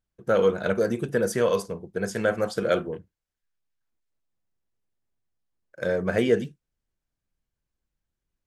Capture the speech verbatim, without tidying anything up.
كنت هقولها انا، دي كنت ناسيها اصلا، كنت ناسي انها في نفس الالبوم. آه، ما هي دي.